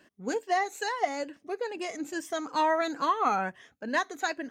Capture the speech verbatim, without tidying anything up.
With that said, we're going to get into some R and R, but not the type of